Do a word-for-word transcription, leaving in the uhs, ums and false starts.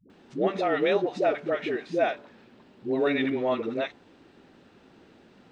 Once our available static pressure is set, we're ready to move on to the next